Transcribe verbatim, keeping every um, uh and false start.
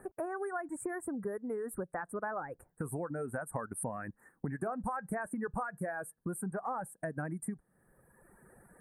And we like to share some good news with That's What I Like. Because Lord knows that's hard to find. When you're done podcasting your podcast, listen to us at ninety-two.